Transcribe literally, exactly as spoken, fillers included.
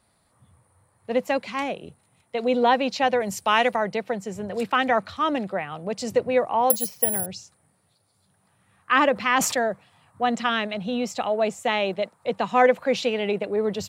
that it's okay, that we love each other in spite of our differences, and that we find our common ground, which is that we are all just sinners. I had a pastor one time, and he used to always say that at the heart of Christianity, that we were just